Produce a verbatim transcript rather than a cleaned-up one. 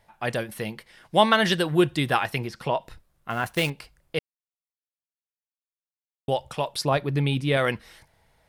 I don't think. One manager that would do that, I think, is Klopp. And I think if what Klopp's like with the media, and